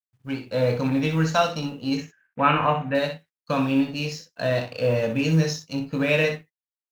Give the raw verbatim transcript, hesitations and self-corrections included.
re, uh, community resulting is one of the communities uh, uh, business incubated